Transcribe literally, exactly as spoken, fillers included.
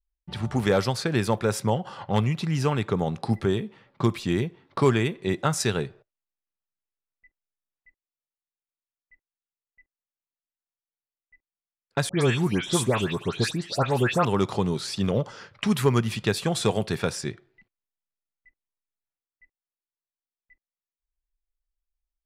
Vous pouvez agencer les emplacements en utilisant les commandes couper, copier, coller et insérer. Assurez-vous de sauvegarder votre checklist avant d'éteindre le chrono, sinon toutes vos modifications seront effacées.